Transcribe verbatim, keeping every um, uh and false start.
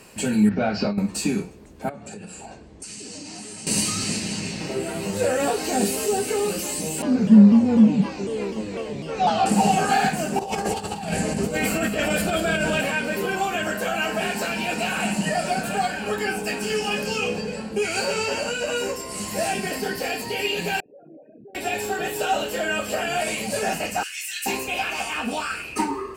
Turning your backs on them too. How pitiful. They're out there, suckers! We forgive us no matter what happens. We won't ever turn our backs on you guys! Yeah, that's right! We're gonna stick to you like glue! Hey, Mister Chesky, you got expert in solitude, okay? This is all you teach me how to have one!